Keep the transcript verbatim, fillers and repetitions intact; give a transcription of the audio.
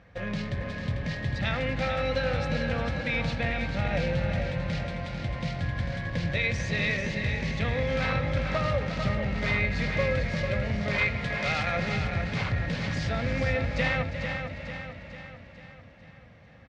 Town called us the North Beach Vampire. And they said, don't rock the boat, don't raise your voice, don't break the bottle. The sun went down.